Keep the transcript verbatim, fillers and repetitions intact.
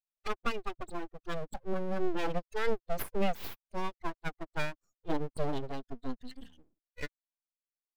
apa yang dapat dilakukan untuk mengembalikan bisnis ke kata-kata yang dinilai kegagalan?